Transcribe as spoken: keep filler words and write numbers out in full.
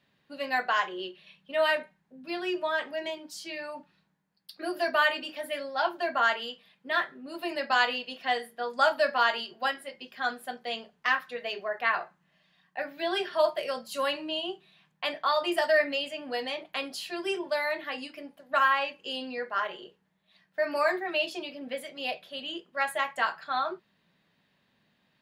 moving our body. You know, I really want women to move their body because they love their body, not moving their body because they'll love their body once it becomes something after they work out. I really hope that you'll join me and all these other amazing women and truly learn how you can thrive in your body. For more information, you can visit me at katie brusack dot com.